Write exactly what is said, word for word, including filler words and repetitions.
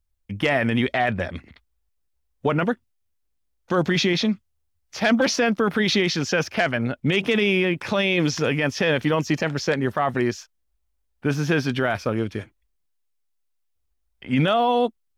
Again, and you add them. What number for appreciation? ten percent for appreciation, says Kevin. Make any claims against him if you don't see ten percent in your properties. This is his address. I'll give it to you. You know,